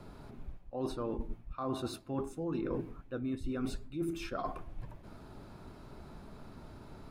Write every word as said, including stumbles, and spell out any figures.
Also houses Portfolio, the museum's gift shop.